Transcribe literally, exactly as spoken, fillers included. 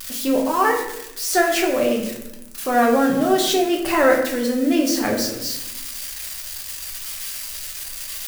If you are, search away, for I want no shady characters in these houses.